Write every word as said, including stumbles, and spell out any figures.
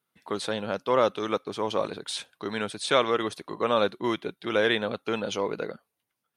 sain ühe toreda üllatuse osaliseks, kui minu sotsiaalvõrgustiku kanaleid ujutati üle erinevate õnnesoovidega.